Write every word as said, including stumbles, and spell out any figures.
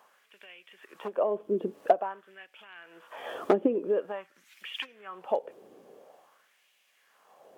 today to, to ask them to abandon their plans. I think that they're extremely unpopular.